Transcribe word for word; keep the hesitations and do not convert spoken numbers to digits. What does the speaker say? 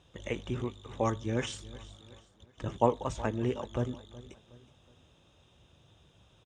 eighty-four years, the vault was finally opened